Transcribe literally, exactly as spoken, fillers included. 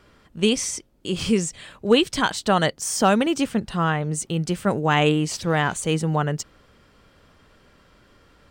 This is, we've touched on it so many different times in different ways throughout season one and two.